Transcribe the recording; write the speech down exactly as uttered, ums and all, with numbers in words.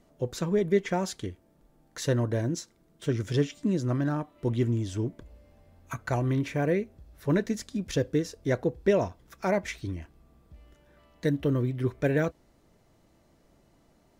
Obsahuje dvě části. Xenodens, což v řečtině znamená podivný zub, a Kalminšary, fonetický přepis jako pila v arabštině. Tento nový druh predátorů